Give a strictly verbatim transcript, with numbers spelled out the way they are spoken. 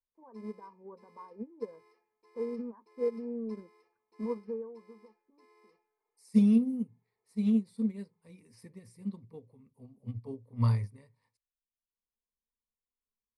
ali da Rua da Bahia, tem aquele Museu dos Ofícios. Sim, sim, isso mesmo. Aí você descendo um pouco um um pouco mais, né,